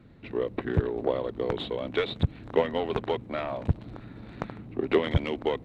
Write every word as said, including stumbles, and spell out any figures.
We're up here a while ago, so I'm just going over the book now. We're doing a new book